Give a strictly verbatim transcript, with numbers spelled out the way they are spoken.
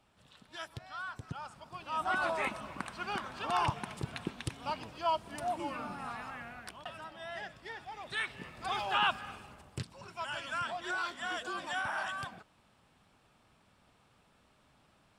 Jest! Czas! Czas, spokojnie! Żywy! Żywy! Tak, ja pierdolę! Jest! Jest! Cich! Postaw! Kurwa,